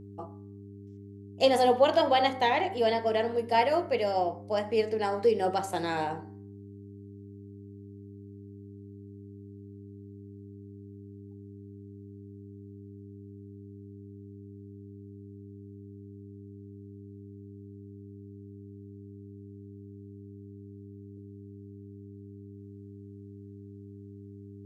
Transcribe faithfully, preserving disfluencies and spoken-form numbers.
En los aeropuertos van a estar y van a cobrar muy caro, pero podés pedirte un auto y no pasa nada.